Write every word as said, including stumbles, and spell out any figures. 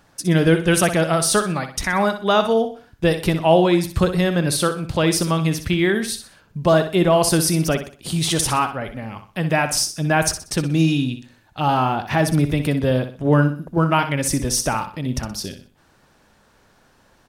You know, there, there's like a, a certain like talent level that can always put him in a certain place among his peers, but it also seems like he's just hot right now. And that's, and that's to me, uh, has me thinking that we're, we're not going to see this stop anytime soon.